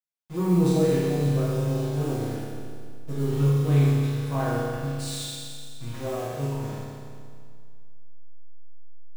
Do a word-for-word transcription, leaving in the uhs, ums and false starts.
The room was lighted only by the little building, where there was no flame to fire peats and dry oak.